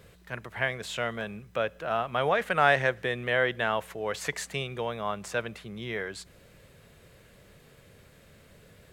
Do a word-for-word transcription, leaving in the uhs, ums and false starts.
kind of preparing the sermon, but uh, my wife and I have been married now for sixteen, going on seventeen years.